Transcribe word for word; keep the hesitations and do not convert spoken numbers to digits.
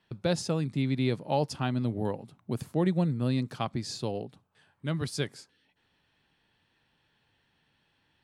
the best-selling D V D of all time in the world, with forty-one million copies sold. Number six.